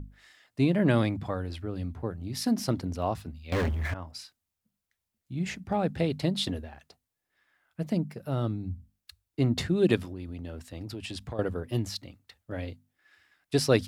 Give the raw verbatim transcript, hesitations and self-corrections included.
The inner knowing part is really important. You sense something's off in the air in your house. You should probably pay attention to that. I think um, intuitively we know things, which is part of our instinct, right? Just like